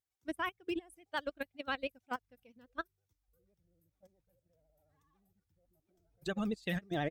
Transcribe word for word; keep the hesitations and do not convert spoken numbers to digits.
मसाई कबीला से ताल्लुक रखने वाले एक अफराद का कहना था। जब हम इस शहर में आए